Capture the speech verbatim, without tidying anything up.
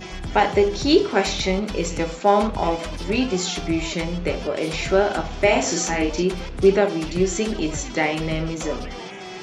But the key question is the form of redistribution that will ensure a fair society without reducing its dynamism.